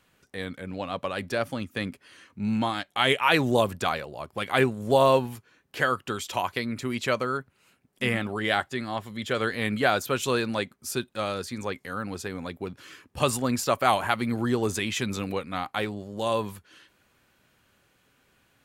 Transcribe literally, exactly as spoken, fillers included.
and and whatnot. But I definitely think my I I love dialogue. Like I love characters talking to each other and reacting off of each other. And yeah, especially in like uh, scenes like Aaron was saying, like with puzzling stuff out, having realizations and whatnot. I love